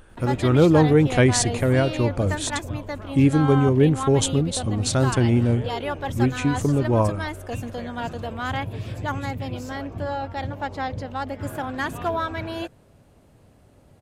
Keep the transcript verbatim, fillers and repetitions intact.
so that you are no longer in case to carry out your boast, even when your reinforcements on the Santo Nino reach you from Nawara.